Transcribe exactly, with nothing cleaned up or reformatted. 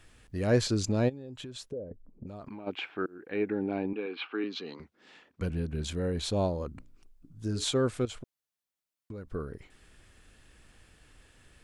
The ice is nine inches thick, not much for eight or nine days freezing, but it is very solid. The surface was slippery.